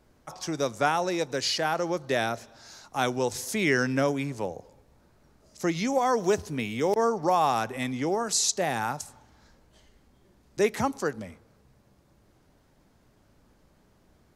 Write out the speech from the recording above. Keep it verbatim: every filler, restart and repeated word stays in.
walk through the valley of the shadow of death, I will fear no evil. For you are with me, your rod and your staff, they comfort me.